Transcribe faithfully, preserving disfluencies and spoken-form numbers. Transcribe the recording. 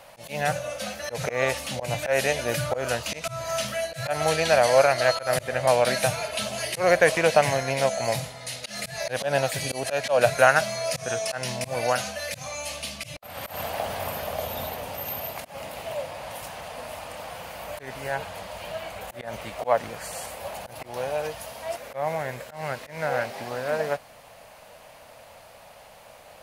Argentina, lo que es Buenos Aires, del pueblo en sí. Están muy lindas las gorras, mirá, acá también tenés más gorritas. Yo creo que estos estilos están muy lindos, como depende, no sé si te gusta esto o las planas, pero están muy buenas. Sería de anticuarios, antigüedades. Vamos a entrar a una tienda de antigüedades.